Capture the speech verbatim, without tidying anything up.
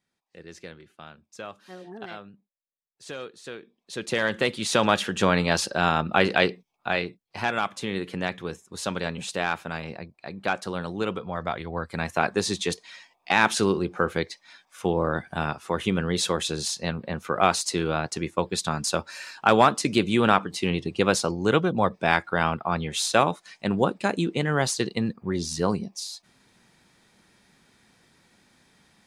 It is going to be fun. So, I love it. Um, so, so, so Taryn, thank you so much for joining us. Um, I, I, I had an opportunity to connect with, with somebody on your staff, and I, I, I got to learn a little bit more about your work. And I thought this is just absolutely perfect for, uh, for human resources and, and for us to, uh, to be focused on. So I want to give you an opportunity to give us a little bit more background on yourself and what got you interested in resilience.